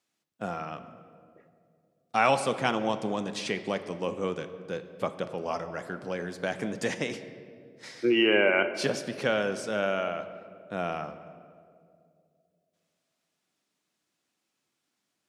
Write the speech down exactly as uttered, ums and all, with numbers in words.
Uh, I also kind of want the one that's shaped like the logo that, that fucked up a lot of record players back in the day. Yeah. Just because... Uh, uh,